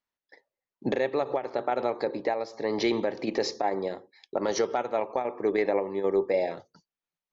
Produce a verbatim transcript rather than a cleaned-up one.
Rep la quarta part del capital estranger invertit a Espanya, la major part del qual prové de la Unió Europea.